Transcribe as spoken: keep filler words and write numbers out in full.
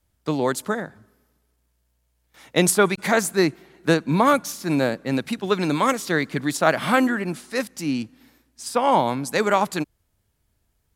the Lord's Prayer. And so because the, the monks and the, and the people living in the monastery could recite one hundred fifty psalms, they would often